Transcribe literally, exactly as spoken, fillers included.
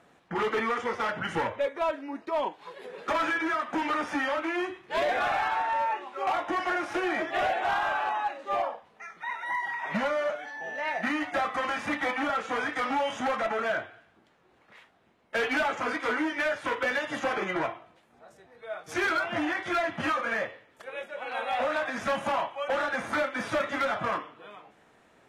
Pour le Béninois, ça va être plus fort. Dégage, mouton. Quand je dis à Koumressi, on dit dégage. À Koumressi. Dégage. Dieu dit à Koumressi que Dieu a choisi que nous on soit Gabonais. Et Dieu a choisi que lui naisse au Bénin qui soit Béninois. Si le pays qu'il a pillé au Bénin, on a des enfants, on a des frères, des soeurs qui veulent apprendre.